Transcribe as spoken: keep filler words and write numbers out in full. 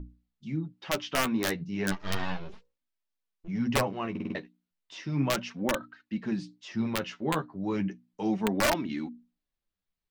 you touched on the idea of you don't want to get too much work because too much work would overwhelm you.